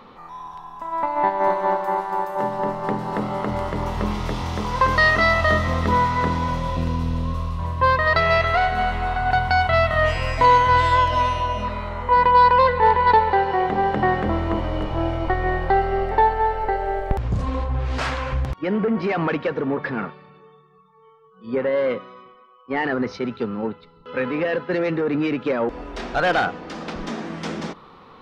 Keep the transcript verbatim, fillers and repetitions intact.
എന്തും ചെയ്യാൻ മടിക്കാത്തൊരു മൂർഖനാണ്. ഈയിടെ ഞാൻ അവനെ ശരിക്കും നോവിച്ചു. പ്രതികാരത്തിന് വേണ്ടി ഒരുങ്ങിയിരിക്കാവും. അതേടാ,